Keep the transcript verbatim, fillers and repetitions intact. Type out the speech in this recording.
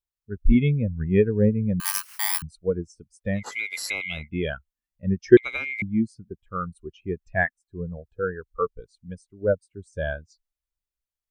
repeating and reiterating and what is substantially an idea, and attributing the use of the terms which he attacks to an ulterior purpose. Mister Webster says,